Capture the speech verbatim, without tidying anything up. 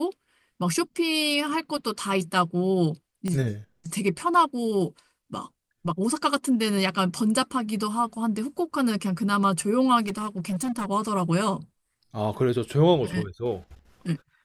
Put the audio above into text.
막 쇼핑할 것도 다 있다고 이제 네. 되게 편하고 막, 막 오사카 같은 데는 약간 번잡하기도 하고 한데 후쿠오카는 그냥 그나마 조용하기도 하고 괜찮다고 하더라고요. 아, 그래, 저 조용한 거 네, 좋아해서. 네.